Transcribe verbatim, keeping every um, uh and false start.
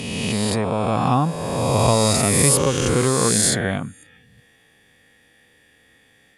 Um, Facebook, Twitter, or Instagram.